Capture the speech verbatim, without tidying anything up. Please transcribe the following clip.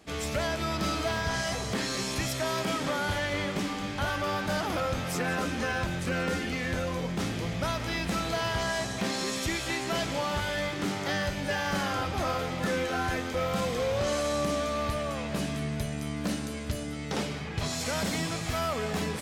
Straddle the line, is this gonna rhyme? I'm on the hunt, I'm after you. Well, mouth is a lie, your juice is like wine, and I'm hungry like the wolf. Stuck in the forest.